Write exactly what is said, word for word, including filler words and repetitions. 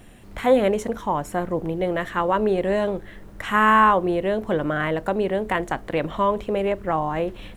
ถ้าอย่างนั้นดิฉันขอสรุปนิดนึงนะคะว่ามีเรื่องข้าวมีเรื่องผลไม้แล้วก็มีเรื่องการจัดเตรียมห้องที่ไม่เรียบร้อย